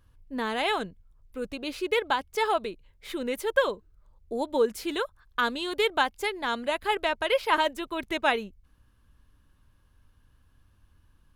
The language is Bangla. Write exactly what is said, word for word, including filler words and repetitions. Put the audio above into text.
নারায়ণ, প্রতিবেশীদের বাচ্চা হবে, শুনেছ তো? ও বলছিল আমি ওদের বাচ্চার নাম রাখার ব্যাপারে সাহায্য করতে পারি।